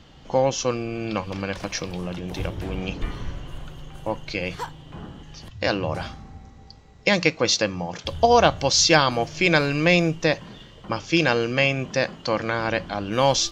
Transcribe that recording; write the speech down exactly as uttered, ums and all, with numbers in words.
coso. No, non me ne faccio nulla di un tirapugni. Ok. E allora. E anche questo è morto. Ora possiamo finalmente, ma finalmente, tornare al nostro